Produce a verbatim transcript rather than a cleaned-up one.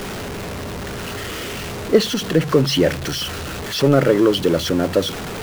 Estos tres conciertos son arreglos de las sonatas